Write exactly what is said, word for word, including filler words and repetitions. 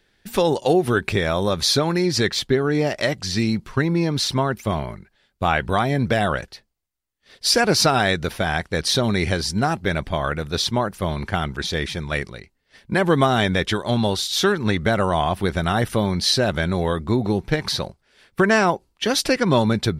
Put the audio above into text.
Full overkill of Sony's Xperia X Z premium smartphone by Brian Barrett. Set aside the fact that Sony has not been a part of the smartphone conversation lately. Never mind that you're almost certainly better off with an iPhone seven or Google Pixel. For now, just take a moment to